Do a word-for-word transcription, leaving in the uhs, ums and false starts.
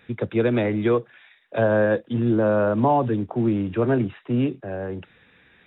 di capire meglio eh, il modo in cui i giornalisti, eh,